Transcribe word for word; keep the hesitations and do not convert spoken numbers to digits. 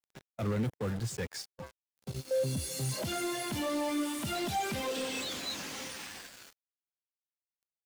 I'll run a quarter to six.